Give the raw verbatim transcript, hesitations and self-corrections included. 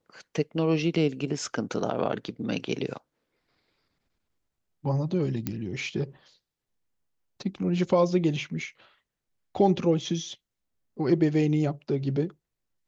teknolojiyle ilgili sıkıntılar var gibime geliyor. Bana da öyle geliyor işte. Teknoloji fazla gelişmiş. Kontrolsüz. O ebeveynin yaptığı gibi.